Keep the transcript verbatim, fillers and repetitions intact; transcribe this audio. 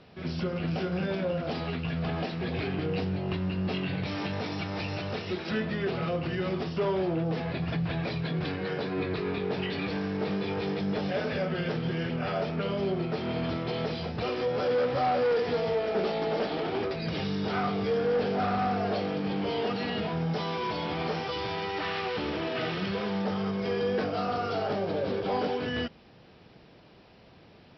Turning your hair, the drinking of your soul, and everything I know, but the way your body goes, I'm getting high on you, I'm getting high on you.